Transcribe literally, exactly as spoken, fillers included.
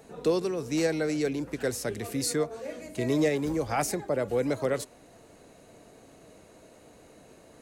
Todos los días en la Villa Olímpica el sacrificio que niñas y niños hacen para poder mejorar